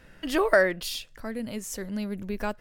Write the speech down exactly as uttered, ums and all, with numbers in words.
George. Carden is certainly, we got